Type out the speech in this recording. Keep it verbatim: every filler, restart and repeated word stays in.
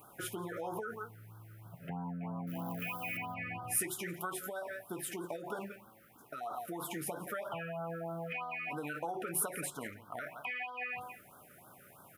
finger over, sixth string first fret, fifth string open, uh, fourth string second fret, and then an open second string, all right?